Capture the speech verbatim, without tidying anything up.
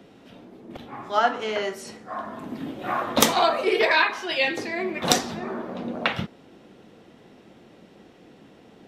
Love is... Oh, you're actually answering the question?